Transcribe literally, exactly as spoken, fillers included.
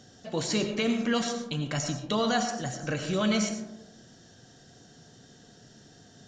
Posee templos en casi todas las regiones